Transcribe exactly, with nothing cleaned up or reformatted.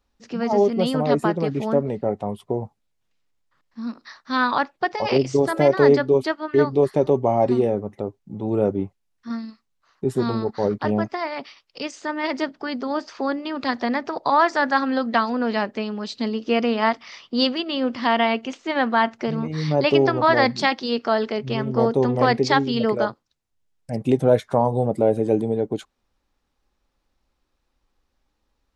इसकी हाँ वजह वो से तो मैं नहीं समझा, उठा इसलिए तो पाते मैं फोन। डिस्टर्ब नहीं करता हूँ उसको। हाँ। हाँ, और पता और है एक इस दोस्त समय है तो ना, एक जब दोस्त जब हम एक लोग। दोस्त है तो बाहर ही हाँ। है, मतलब दूर है अभी, हाँ। इसलिए तुमको हाँ, कॉल और किया। पता है इस समय जब कोई दोस्त फोन नहीं उठाता ना, तो और ज्यादा हम लोग डाउन हो जाते हैं इमोशनली, कि अरे यार ये भी नहीं उठा रहा है, किससे मैं बात करूं। नहीं मैं तो लेकिन तुम बहुत मतलब, अच्छा किए कॉल करके, नहीं मैं हमको तो तुमको अच्छा मेंटली फील मतलब होगा। मेंटली थोड़ा स्ट्रांग हूँ, मतलब ऐसे जल्दी मुझे कुछ